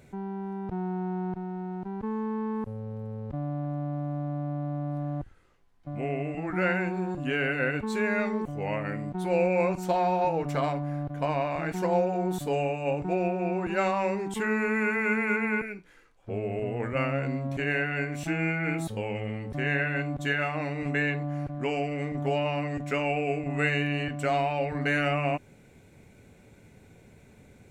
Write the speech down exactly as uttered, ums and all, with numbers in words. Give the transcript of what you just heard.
牧人夜间唤作草场，看守所牧羊群。忽然天使从天降临，荣光周围照亮。